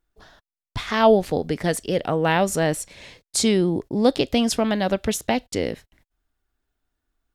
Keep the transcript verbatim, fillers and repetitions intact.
powerful because it allows us to look at things from another perspective.